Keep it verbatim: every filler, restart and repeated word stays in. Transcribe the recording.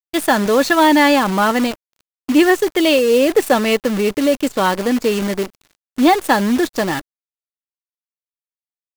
സന്തോഷവാനായ അമ്മാവനെ ദിവസത്തിലെ ഏത് സമയത്തും വീട്ടിലേക്ക് സ്വാഗതം ചെയ്യുന്നതിൽ ഞാൻ സന്തുഷ്ടനാണ്.